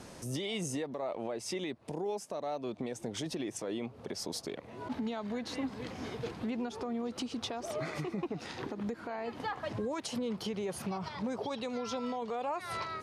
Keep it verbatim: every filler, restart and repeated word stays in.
Здесь зебра Василий просто радует местных жителей своим присутствием. Необычно. Видно, что у него тихий час. Отдыхает. Очень интересно. Мы ходим уже много раз.